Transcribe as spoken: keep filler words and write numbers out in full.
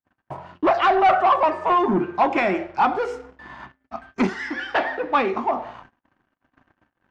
Look, I left off on food. Okay, I'm just... Wait, hold on.